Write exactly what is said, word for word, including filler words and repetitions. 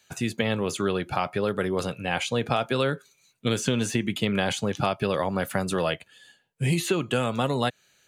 Matthews Band was really popular, but he wasn't nationally popular. And as soon as he became nationally popular, all my friends were like, he's so dumb. I don't like